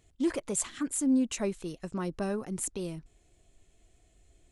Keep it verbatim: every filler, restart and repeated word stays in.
Look at this handsome new trophy of my bow and spear.